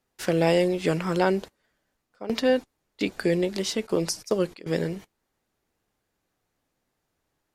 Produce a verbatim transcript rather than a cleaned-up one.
Verleihung John Holland konnte die königliche Gunst zurückgewinnen.